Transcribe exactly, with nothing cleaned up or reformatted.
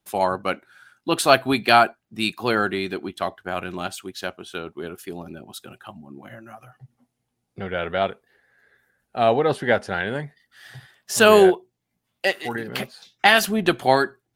far, but looks like we got the clarity that we talked about in last week's episode. We had a feeling that was going to come one way or another. No doubt about it. Uh, what else we got tonight? Anything? So, as we depart